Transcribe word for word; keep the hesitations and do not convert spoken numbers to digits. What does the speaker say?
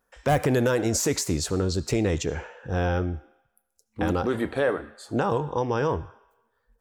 Back in the nineteen sixties, when I was a teenager. Um, and with, I, with your parents? No, on my own.